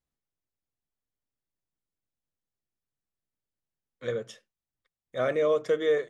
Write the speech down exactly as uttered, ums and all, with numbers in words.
Evet. Yani o tabii